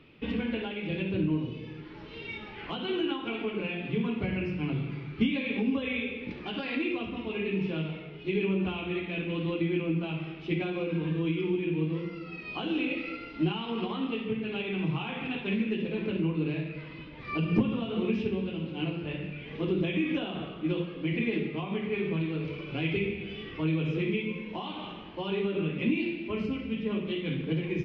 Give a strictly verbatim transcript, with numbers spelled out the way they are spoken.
Judgemental ಆಗಿ ಜಗತ್ತನ್ನು ನೋಡು. ಅದನ್ನು ನಾವು ಕಳ್ಕೊಂಡ್ರೆ ಹ್ಯೂಮನ್ ಪ್ಯಾಟರ್ನ್ಸ್ ಕಾಣಲ್ಲ. ಹೀಗಾಗಿ ಮುಂಬೈ ಅಥವಾ ಎನಿ ಕಾಸ್ಮೋಪಾಲಿಟನ್ ಶಹರ, ನೀವಿರುವಂಥ ಅಮೆರಿಕ ಇರ್ಬೋದು, ನೀವಿರುವಂಥ ಶಿಕಾಗೋ ಇರ್ಬೋದು, ಈ ಊರಿರ್ಬೋದು, ಅಲ್ಲಿ ನಾವು ನಾನ್ ಜಡ್ಜ್ಮೆಂಟಲ್ ಆಗಿ ನಮ್ಮ ಹಾರ್ಟಿನ ಕಣ್ಣಿಂದ ಜಗತ್ತನ್ನು ನೋಡಿದ್ರೆ ಅದ್ಭುತವಾದ ಮನುಷ್ಯ ಲೋಕ ನಮ್ಗೆ ಕಾಣುತ್ತೆ. ಮತ್ತು ದಟ್ ಇಸ್ ದ ಇದು material, raw material for your writing, for your singing, R for your any pursuit which you have taken, whether it is